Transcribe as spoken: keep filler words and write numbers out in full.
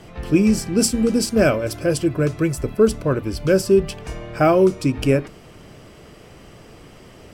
Please listen with us now as Pastor Greg brings the first part of his message, How to Get